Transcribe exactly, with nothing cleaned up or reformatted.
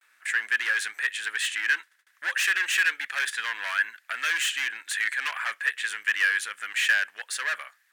capturing videos and pictures of a student. What should and shouldn't be posted online, and those students who cannot have pictures and videos of them shared whatsoever.